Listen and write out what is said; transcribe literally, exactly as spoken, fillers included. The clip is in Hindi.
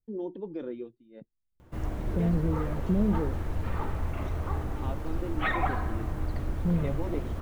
नोटबुक गिर रही होती है, ठीक है, समझ गए, समझ गए। आसमान से नीचे गिरती है, ठीक है, वो देखिए।